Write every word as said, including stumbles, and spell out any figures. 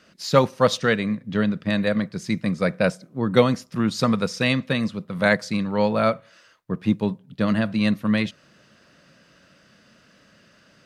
so frustrating during the pandemic to see things like that. We're going through some of the same things with the vaccine rollout where people don't have the information.